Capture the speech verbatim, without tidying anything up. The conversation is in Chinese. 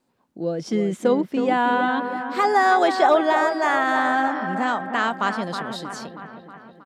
我是 Sophia，Hello， 我是欧拉拉。你看，大家发现了什么事情？